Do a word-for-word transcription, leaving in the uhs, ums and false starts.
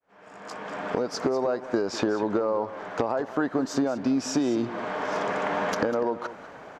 Let's go like this here. We'll go to high frequency on D C and it'll